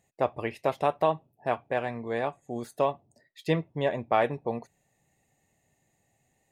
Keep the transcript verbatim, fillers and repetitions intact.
Der Berichterstatter, Herr Berenguer Fuster, stimmt mir in beiden Punkten.